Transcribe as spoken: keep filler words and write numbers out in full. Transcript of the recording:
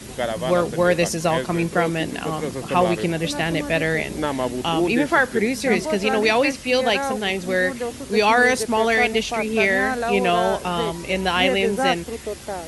where, where this is all coming from and um, how we can understand it better. And um, even for our producers, because, you know, we always feel like sometimes we're, we are a smaller industry here, you know, um, in the islands, and